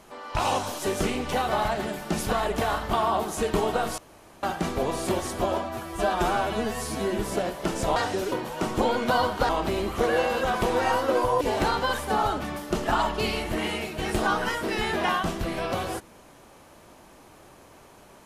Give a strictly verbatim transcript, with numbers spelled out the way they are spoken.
Av sig sin kavaj, sparka av sig båda och så spottar ut ljuset. Svager hon var min sköna på en låg. Jag var stolt, rak i ryggen som en smula.